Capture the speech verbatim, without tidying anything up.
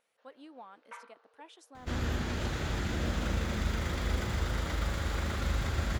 What you want is to get the precious lamb.